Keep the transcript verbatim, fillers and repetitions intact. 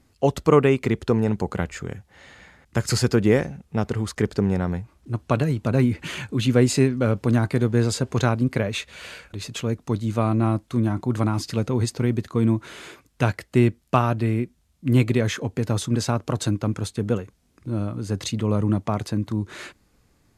Odprodej kryptoměn pokračuje. Tak co se to děje na trhu s kryptoměnami? No padají, padají. Užívají si po nějaké době zase pořádný crash. Když se člověk podívá na tu nějakou dvanáctiletou historii Bitcoinu, tak ty pády někdy až o osmdesát pět procent tam prostě byly. Ze tří dolarů na pár centů.